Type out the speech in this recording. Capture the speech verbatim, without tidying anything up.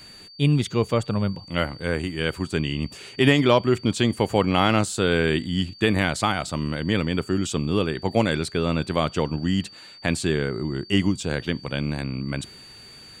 inden vi skriver første november. Ja, jeg er fuldstændig enig. En enkelt opløftende ting for forty-niners øh, i den her sejr, som mere eller mindre føles som nederlag på grund af alle skaderne, det var Jordan Reed. Han ser øh, ikke ud til at have glemt, hvordan han, man